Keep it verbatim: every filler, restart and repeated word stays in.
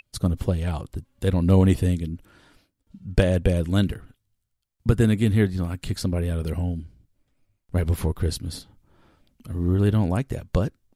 it's going to play out, that they don't know anything and bad, bad lender. But then again here, you know, I kick somebody out of their home right before Christmas. I really don't like that. But